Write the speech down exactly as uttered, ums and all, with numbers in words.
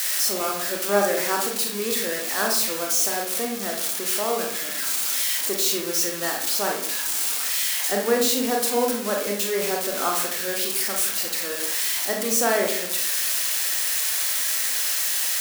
So long her brother happened to meet her and asked her what sad thing had befallen her, that she was in that plight. And when she had told him what injury had been offered her, he comforted her and desired her to